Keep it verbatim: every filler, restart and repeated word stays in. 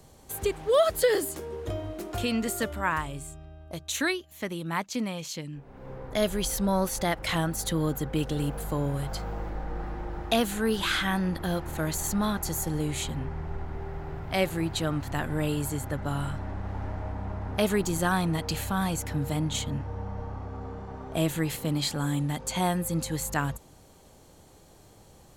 Waters! Kinder Surprise, a treat for the imagination. Every small step counts towards a big leap forward. Every hand up for a smarter solution. Every jump that raises the bar. Every design that defies convention. Every finish line that turns into a start.